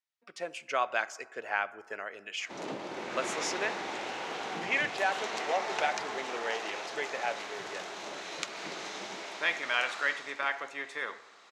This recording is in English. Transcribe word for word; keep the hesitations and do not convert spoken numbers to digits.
potential drawbacks it could have within our industry. Let's listen in. Peter Jacobs, welcome back to Ringler Radio. It's great to have you here again. Thank you, Matt. It's great to be back with you too.